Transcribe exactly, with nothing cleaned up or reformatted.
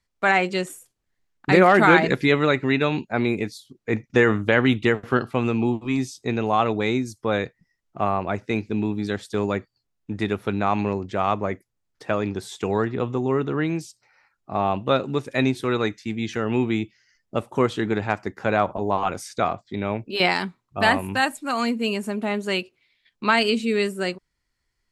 but I just they I've are tried. good if you ever like read them. I mean, it's it, they're very different from the movies in a lot of ways, but um, I think the movies are still like did a phenomenal job like telling the story of the Lord of the Rings. Um, but with any sort of like T V show or movie, of course you're gonna have to cut out a lot of stuff, you know? Yeah. That's um, that's the only thing is sometimes like my issue is like